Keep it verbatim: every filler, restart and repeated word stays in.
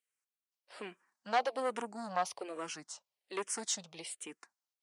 Хм, надо было другую маску наложить. Лицо чуть блестит.